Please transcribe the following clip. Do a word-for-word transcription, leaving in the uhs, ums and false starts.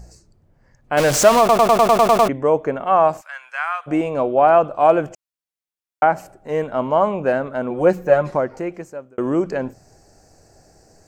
And if some of be broken off, and thou being a wild olive tree, graft in among them, and with them partakest of the root and